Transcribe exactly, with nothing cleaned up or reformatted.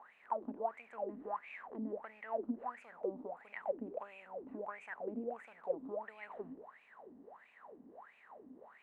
ต้องขอโทษจริงๆนะคะอันนั้นเป็นเรื่องค่อนข้างส่วนตัวของคุณอาคมผิดเองทางบริษัทไม่ได้มีส่วนเกี่ยวข้องด้วยค่ะ